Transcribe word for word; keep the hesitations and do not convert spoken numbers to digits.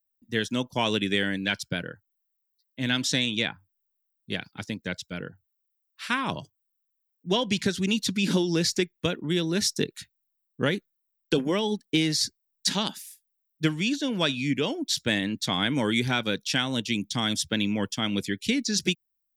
there's no quality there and that's better. And I'm saying, yeah, yeah, I think that's better. How? Well, because we need to be holistic, but realistic, right? The world is tough. The reason why you don't spend time or you have a challenging time spending more time with your kids is because